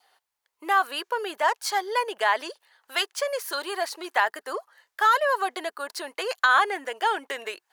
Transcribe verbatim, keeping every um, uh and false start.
నా వీపు మీద చల్లని గాలి, వెచ్చని సూర్యరశ్మి తాకుతూ కాలువ ఒడ్డున కూర్చుంటే ఆనందంగా ఉంటుంది.